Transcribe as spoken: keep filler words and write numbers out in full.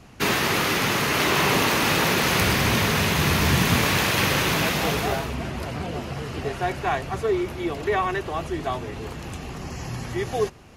袂使改，啊，所以伊用了安尼单水流袂落，局部。